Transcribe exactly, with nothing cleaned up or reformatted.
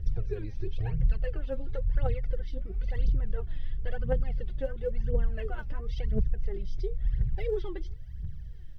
specjalistyczny? Dlatego, że był to projekt, który się pisaliśmy do Narodowego Instytutu Audiowizualnego, a tam siedzą specjaliści, no i muszą być